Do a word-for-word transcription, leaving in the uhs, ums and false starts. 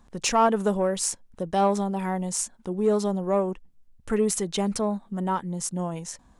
The trot of the horse, the bells on the harness, the wheels on the road, produced a gentle, monotonous noise.